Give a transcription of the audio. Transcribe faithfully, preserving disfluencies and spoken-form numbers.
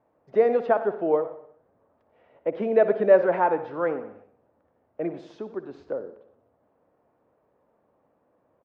Daniel chapter four, and King Nebuchadnezzar had a dream, and he was super disturbed.